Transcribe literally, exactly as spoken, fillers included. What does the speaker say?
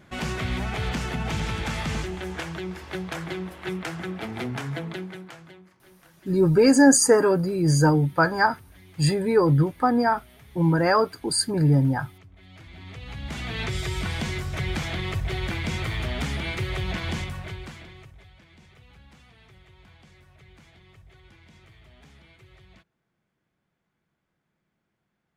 Ljubezen se rodi iz zaupanja, živi od upanja, umre od usmiljenja.